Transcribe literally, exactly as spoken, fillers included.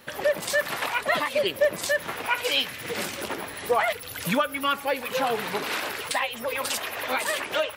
Pack it in. Pack it in. Right, you won't be my favourite child. That is what you're going to... Right,